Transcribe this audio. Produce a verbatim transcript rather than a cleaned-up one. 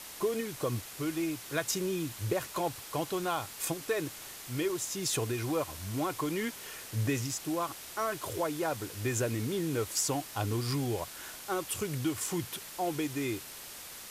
connus comme Pelé, Platini, Bergkamp, Cantona, Fontaine, mais aussi sur des joueurs moins connus, des histoires incroyables des années mille neuf cents à nos jours. Un truc de foot en B D